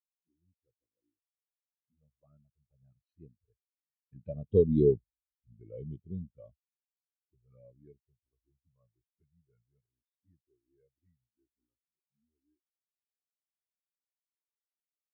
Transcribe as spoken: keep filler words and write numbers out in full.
y mucha otorrina nos van a acompañar siempre. El tanatorio de la eme treinta quedará abierto para su última despedida el viernes siete de abril desde las nueve